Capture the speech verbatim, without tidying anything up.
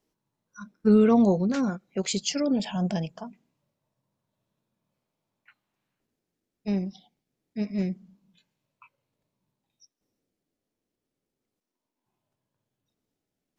아, 그런 거구나. 역시 추론을 잘한다니까. 응, 응, 응.